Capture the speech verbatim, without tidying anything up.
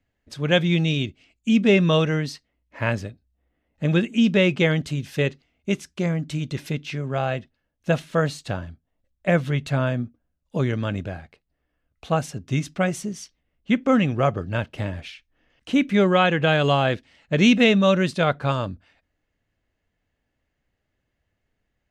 It's whatever you need. eBay Motors has it. And with eBay Guaranteed Fit, it's guaranteed to fit your ride the first time, every time, or your money back. Plus, at these prices, you're burning rubber, not cash. Keep your ride or die alive at ebay motors dot com.